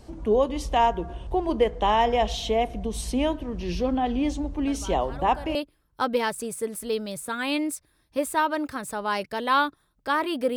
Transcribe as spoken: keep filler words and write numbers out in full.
em todo o estado, como detalha a chefe do Centro de Jornalismo Policial da P. अभ्यासी सिलसिले में science, हिसाबनि खां सवाइ कला, कारीगरी